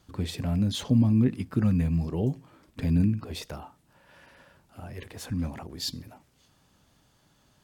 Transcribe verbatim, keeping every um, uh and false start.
것이라는 소망을 이끌어내므로 되는 것이다. 이렇게 설명을 하고 있습니다.